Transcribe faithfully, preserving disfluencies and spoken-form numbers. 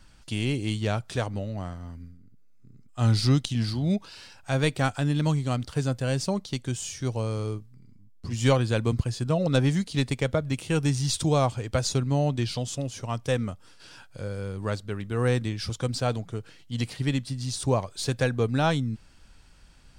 et il y a clairement un, un jeu qu'il joue avec un, un élément qui est quand même très intéressant, qui est que sur euh, plusieurs des albums précédents, on avait vu qu'il était capable d'écrire des histoires et pas seulement des chansons sur un thème. Euh, Raspberry Beret, des choses comme ça. Donc euh, il écrivait des petites histoires. Cet album-là, il